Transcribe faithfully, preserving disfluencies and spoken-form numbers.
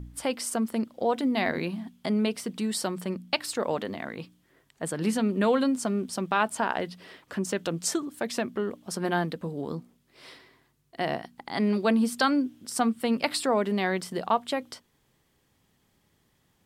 takes something ordinary and makes it do something extraordinary. Altså ligesom Nolan, som, som bare tager et koncept om tid, for eksempel, og så vender han det på hovedet. Uh, and when he's done something extraordinary to the object,